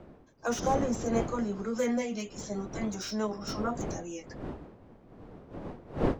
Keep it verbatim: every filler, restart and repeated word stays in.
Auskalo izeneko liburu-denda ireki zenuten Josune Urrusunok eta biek.